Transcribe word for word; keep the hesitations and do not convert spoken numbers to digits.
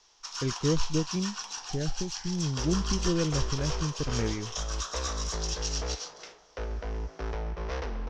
El cross-docking se hace sin ningún tipo de almacenaje intermedio.